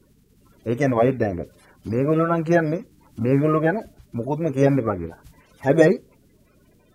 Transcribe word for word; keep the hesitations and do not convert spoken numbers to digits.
ඒ කියන්නේ wide angle. මේගොල්ලෝ නම් කියන්නේ මේගොල්ලෝ ගැන මොකොත්ම කියන්න එපා කියලා. හැබැයි